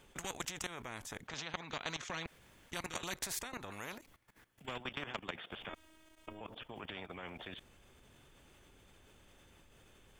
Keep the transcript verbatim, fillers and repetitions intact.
What would you do about it? Because you haven't got any frame, you haven't got a leg to stand on, really? Well, we do have legs to stand on. What, what we're doing at the moment is